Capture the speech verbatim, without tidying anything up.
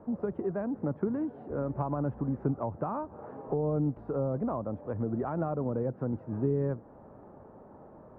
Solche Events natürlich. Ein paar meiner Studis sind auch da. Und äh, genau, dann sprechen wir über die Einladung oder jetzt, wenn ich sie sehe,